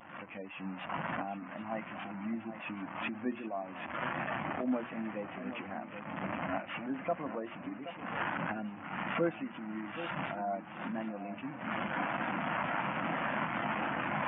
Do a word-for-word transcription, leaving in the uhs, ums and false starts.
applications, um, and how you can sort of use it to, to visualize almost any data that you have. Uh, so there's a couple of ways to do this. Um, firstly, to use uh, manual linking.